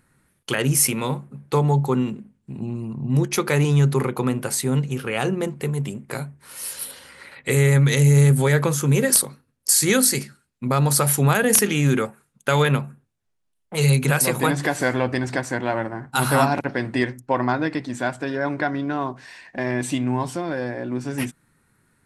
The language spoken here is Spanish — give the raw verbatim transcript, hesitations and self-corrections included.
Clarísimo, tomo con mucho cariño tu recomendación y realmente me tinca. Em, eh, voy a consumir eso, sí o sí. Vamos a fumar ese libro. Está bueno. Eh, gracias, Lo Juan. tienes que hacer, lo tienes que hacer, la verdad. No te vas a Ajá. arrepentir. Por más de que quizás te lleve a un camino eh, sinuoso de luces y